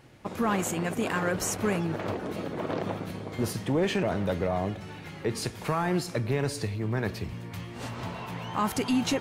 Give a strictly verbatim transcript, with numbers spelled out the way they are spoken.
Uprising of the Arab Spring. The situation on the ground, it's crimes against humanity. After Egypt